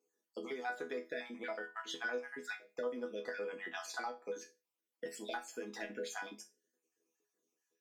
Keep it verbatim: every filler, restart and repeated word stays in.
So maybe that's a big thing. You know, their merchandisers, like, don't even look at it on your desktop because it's less than ten percent